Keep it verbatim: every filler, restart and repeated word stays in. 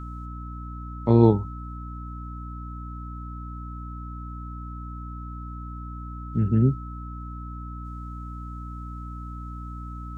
Oh. Mmh mh.